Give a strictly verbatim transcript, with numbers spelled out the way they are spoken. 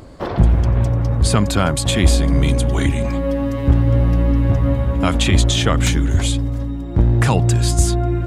Sometimes chasing means waiting. I've chased sharpshooters, cultists,